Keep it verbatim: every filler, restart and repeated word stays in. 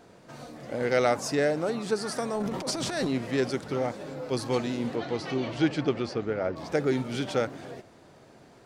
relacje, no i że zostaną wyposażeni w wiedzę, która pozwoli im po prostu w życiu dobrze sobie radzić. Tego im życzę.